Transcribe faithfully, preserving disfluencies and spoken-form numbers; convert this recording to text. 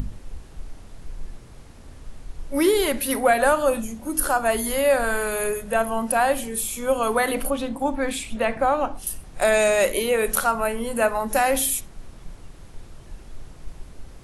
Oui, et puis ou alors euh, du coup travailler euh, davantage sur euh, ouais les projets de groupe, euh, je suis d'accord, euh, et euh, travailler davantage